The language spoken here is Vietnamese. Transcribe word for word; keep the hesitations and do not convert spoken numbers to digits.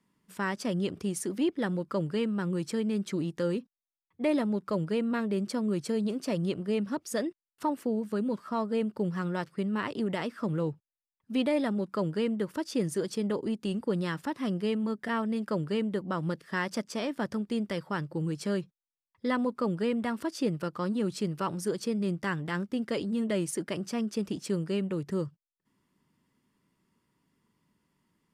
Phá trải nghiệm thì sự vi ai pi là một cổng game mà người chơi nên chú ý tới. Đây là một cổng game mang đến cho người chơi những trải nghiệm game hấp dẫn, phong phú với một kho game cùng hàng loạt khuyến mãi ưu đãi khổng lồ. Vì đây là một cổng game được phát triển dựa trên độ uy tín của nhà phát hành gamer cao nên cổng game được bảo mật khá chặt chẽ và thông tin tài khoản của người chơi. Là một cổng game đang phát triển và có nhiều triển vọng dựa trên nền tảng đáng tin cậy nhưng đầy sự cạnh tranh trên thị trường game đổi thưởng.